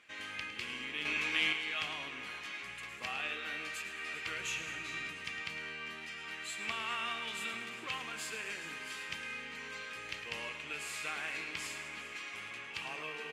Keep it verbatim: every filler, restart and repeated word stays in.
leading me on to violent aggression. Smiles and promises, thoughtless signs, hollow